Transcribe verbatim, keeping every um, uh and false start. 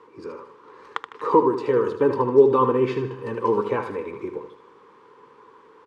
He's a Cobra terrorist bent on world domination and over-caffeinating people.